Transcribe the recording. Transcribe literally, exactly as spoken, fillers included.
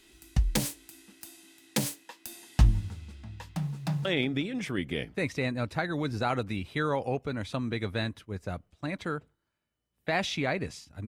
Playing the injury game. Thanks, Dan. Now, Tiger Woods is out of the Hero Open or some big event with a plantar fasciitis.